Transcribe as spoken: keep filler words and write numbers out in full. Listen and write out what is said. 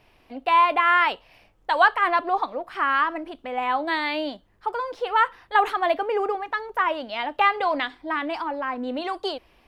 แก้ได้แต่ว่าการรับรู้ของลูกค้ามันผิดไปแล้วไงเขาก็ต้องคิดว่าเราทำอะไรก็ไม่รู้ดูไม่ตั้งใจอย่างเงี้ยแล้วแก้มดูนะร้านในออนไลน์มีไม่รู้กี่